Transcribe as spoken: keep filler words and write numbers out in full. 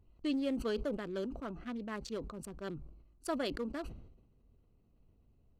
Tuy nhiên với tổng đàn lớn khoảng hai mươi ba triệu con gia cầm. Do vậy công tác